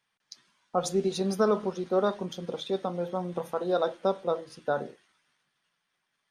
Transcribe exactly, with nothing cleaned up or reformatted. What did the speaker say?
Els dirigents de l'opositora concentració també es van referir a l'acte plebiscitari.